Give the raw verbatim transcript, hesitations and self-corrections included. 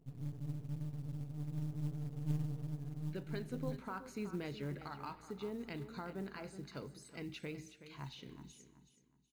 The principal proxies measured are oxygen and carbon isotopes and trace cations.